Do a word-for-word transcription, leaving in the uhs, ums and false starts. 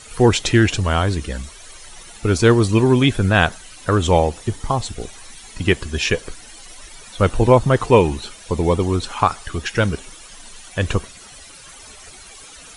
forced tears to my eyes again. But as there was little relief in that, I resolved, if possible, to get to the ship. So I pulled off my clothes, for the weather was hot to extremity, and took them.